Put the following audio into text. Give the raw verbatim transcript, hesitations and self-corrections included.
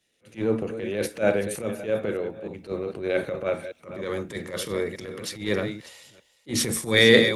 Partido, pues quería estar en Francia, pero un poquito no pudiera escapar rápidamente en caso de que le persiguieran. Y se fue